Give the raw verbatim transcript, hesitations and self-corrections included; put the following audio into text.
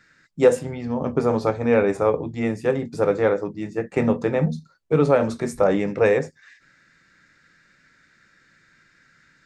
Y asimismo empezamos a generar esa audiencia y empezar a llegar a esa audiencia que no tenemos, pero sabemos que está ahí en redes.